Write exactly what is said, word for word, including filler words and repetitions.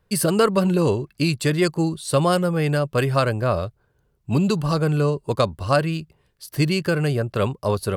ఈ సందర్భంలో ఈ చర్యకు సమానమైన పరిహారంగా ముందు భాగంలో ఒక భారీ స్థిరీకరణ యంత్రం అవసరం.